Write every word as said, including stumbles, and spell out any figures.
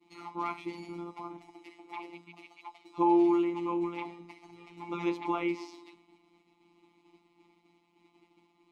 Rushing. Holy moly. Look at this place.